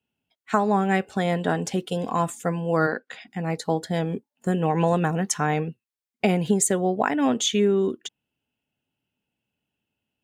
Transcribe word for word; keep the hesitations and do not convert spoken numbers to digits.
how long I planned on taking off from work. And I told him the normal amount of time. And he said, well, why don't you